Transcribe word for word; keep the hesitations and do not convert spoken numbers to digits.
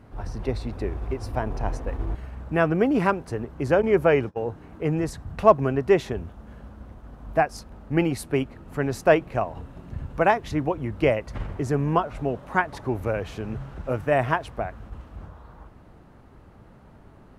I suggest you do. It's fantastic. Now, the Mini Hampton is only available in this Clubman edition. That's mini speak for an estate car. But actually what you get is a much more practical version of their hatchback.